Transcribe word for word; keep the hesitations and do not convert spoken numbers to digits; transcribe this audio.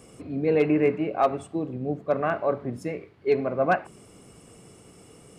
email ID रहती है, आप उसको रिमूव करना है और फिर से एक मरतबा